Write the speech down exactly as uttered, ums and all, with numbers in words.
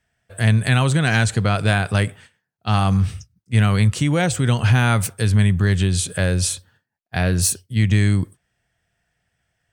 And and I was going to ask about that. Like, um, you know, in Key West, we don't have as many bridges as as you do.